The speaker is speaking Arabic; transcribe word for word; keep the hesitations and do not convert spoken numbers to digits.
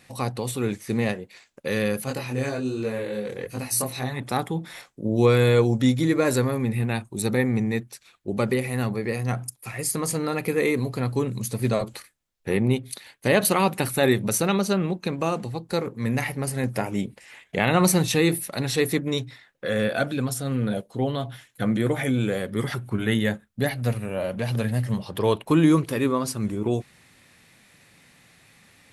مواقع التواصل الاجتماعي، آه، فتح عليها ال- فتح الصفحة يعني بتاعته، و- وبيجي لي بقى زباين من هنا وزباين من النت، وببيع هنا وببيع هنا، فحس مثلا ان انا كده ايه ممكن اكون مستفيد اكتر. فاهمني؟ فهي بصراحة بتختلف، بس انا مثلا ممكن بقى بفكر من ناحية مثلا التعليم. يعني انا مثلا شايف انا شايف ابني آه، قبل مثلا كورونا كان بيروح ال... بيروح الكلية، بيحضر بيحضر هناك المحاضرات كل يوم تقريبا مثلا بيروح.